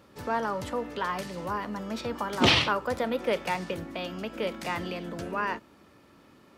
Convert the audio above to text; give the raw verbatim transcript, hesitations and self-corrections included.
ว่าเราโชคร้ายหรือว่ามันไม่ใช่เพราะเราเราก็จะไม่เกิดการเปลี่ยนแปลงไม่เกิดการเรียนรู้ว่า